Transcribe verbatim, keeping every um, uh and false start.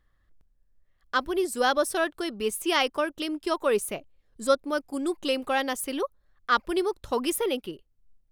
আপুনি যোৱা বছৰতকৈ বেছি আয়কৰ ক্লেইম কিয় কৰিছে য'ত মই কোনো ক্লেইম কৰা নাছিলো? আপুনি মোক ঠগিছে নেকি?